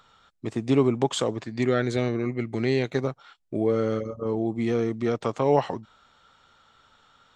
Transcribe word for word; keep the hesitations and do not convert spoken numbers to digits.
بتديله بالبوكس او بتديله يعني زي ما بنقول بالبنيه كده، و- وبيتطوح